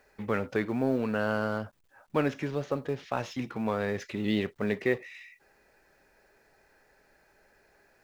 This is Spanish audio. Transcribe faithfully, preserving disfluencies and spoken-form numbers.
Bueno, te doy como una... Bueno, es que es bastante fácil como de describir. Ponle que